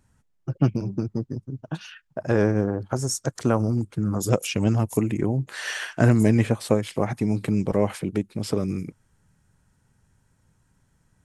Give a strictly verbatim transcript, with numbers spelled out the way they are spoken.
أه حاسس أكلة ممكن ما أزهقش منها كل يوم. أنا بما إني شخص عايش لوحدي، ممكن بروح في البيت مثلا